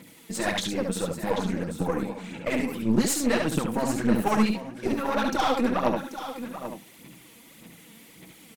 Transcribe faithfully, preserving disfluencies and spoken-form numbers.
It's actually episode four hundred forty. And if you listen to episode four hundred forty, you know what I'm talking about.